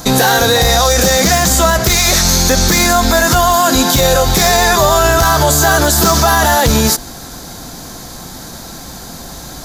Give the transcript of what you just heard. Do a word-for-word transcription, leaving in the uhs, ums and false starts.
Tarde, hoy regreso a ti, te pido perdón y quiero que volvamos a nuestro paraíso.